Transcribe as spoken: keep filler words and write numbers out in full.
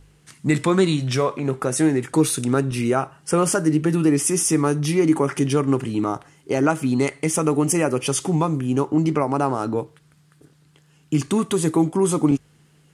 Nel pomeriggio, in occasione del corso di magia, sono state ripetute le stesse magie di qualche giorno prima e alla fine è stato consegnato a ciascun bambino un diploma da mago. Il tutto si è concluso con il